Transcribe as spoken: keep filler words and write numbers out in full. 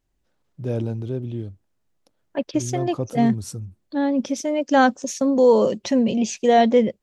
değerlendirebiliyor. Ay, Bilmem katılır kesinlikle. mısın? Yani kesinlikle haklısın. Bu tüm ilişkilerde